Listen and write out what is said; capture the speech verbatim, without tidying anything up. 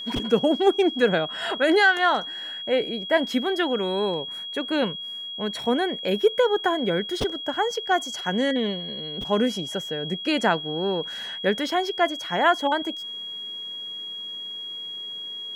너무 힘들어요. 왜냐하면 일단 기본적으로 조금 어, 저는 아기 때부터 한 열두 시부터 한 시까지 자는 버릇이 있었어요. 늦게 자고 열두 시, 한 시까지 자야 저한테 기...